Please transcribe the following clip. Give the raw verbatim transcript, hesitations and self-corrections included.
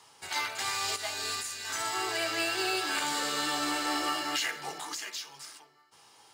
J'aime beaucoup cette chanson.